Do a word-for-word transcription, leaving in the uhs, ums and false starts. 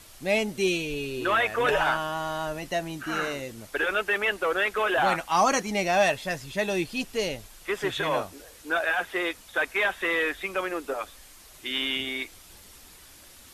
Mentira. No hay cola. No, me está mintiendo. Pero no te miento, no hay cola. Bueno, ahora tiene que haber, ya si ya lo dijiste. ¿Qué sé yo? No, hace, saqué hace cinco minutos. Y